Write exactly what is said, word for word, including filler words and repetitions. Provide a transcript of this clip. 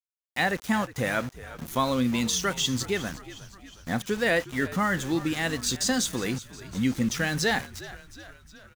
Add a count tab following the instructions given. After that, your cards will be added successfully and you can transact.